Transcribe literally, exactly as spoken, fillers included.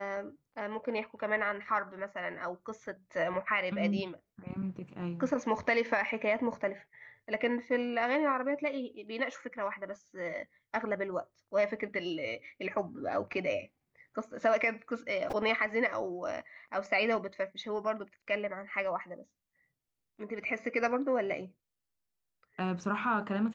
ممكن يحكوا كمان عن حرب مثلا او قصة محارب امم قديم. فهمتك، ايوه. قصص مختلفة، حكايات مختلفة. لكن في الأغاني العربية تلاقي بيناقشوا فكرة واحدة بس أغلب الوقت، وهي فكرة ال- الحب أو كده يعني. قص... سواء كانت قص... أغنية حزينة أو أو سعيدة وبتفرفش، هو برضو بتتكلم عن حاجة واحدة بس. أنت بتحس كده برضو ولا إيه؟ آه، بصراحة كلامك